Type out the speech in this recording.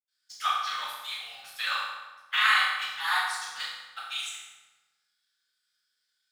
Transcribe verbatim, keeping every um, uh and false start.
structure of the old film, and it adds to it amazing.